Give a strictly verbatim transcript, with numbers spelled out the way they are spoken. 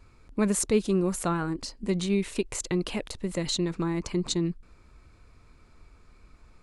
Whether speaking or silent, the Jew fixed and kept possession of my attention.